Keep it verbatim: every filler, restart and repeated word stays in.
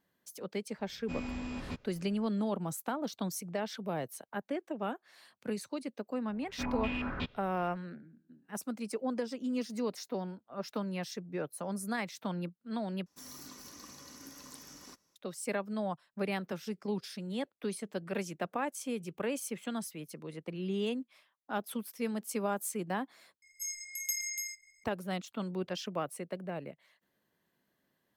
от этих ошибок. То есть для него норма стала, что он всегда ошибается. От этого происходит такой момент, что, э, смотрите, он даже и не ждет, что он, что он не ошибется. Он знает, что он не, ну, он не, что все равно вариантов жить лучше нет. То есть это грозит апатия, депрессия, все на свете будет. Лень, отсутствие мотивации, да. Так знает, что он будет ошибаться и так далее.